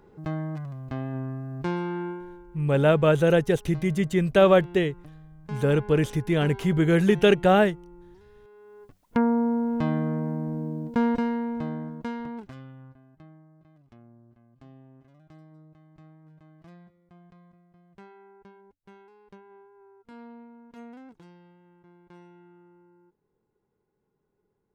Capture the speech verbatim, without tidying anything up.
मला बाजाराच्या स्थितीची चिंता वाटते. जर परिस्थिती आणखी बिघडली तर काय?